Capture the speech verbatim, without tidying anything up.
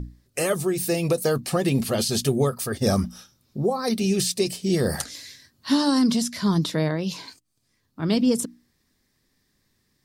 everything but their printing presses to work for him. Why do you stick here? Oh, I'm just contrary. Or maybe it's...